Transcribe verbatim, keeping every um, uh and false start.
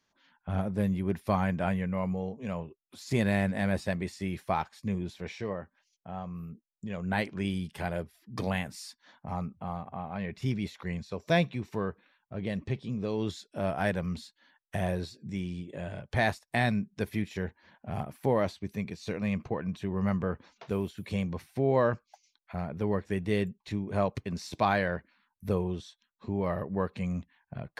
uh, than you would find on your normal, you know, C N N, M S N B C, Fox News for sure. Um, you know, nightly kind of glance on uh, on your T V screen. So thank you for, again, picking those uh, items as the uh, past and the future uh, for us. We think it's certainly important to remember those who came before, uh, the work they did to help inspire those who are working uh,